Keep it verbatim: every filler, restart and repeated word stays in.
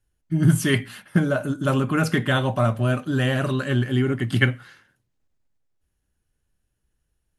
Sí, la- las locuras que, que hago para poder leer el, el libro que quiero.